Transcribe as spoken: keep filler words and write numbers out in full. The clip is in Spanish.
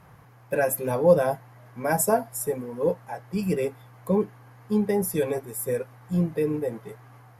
Tras la boda, Maza se mudó a Tigre con intenciones de ser intendente.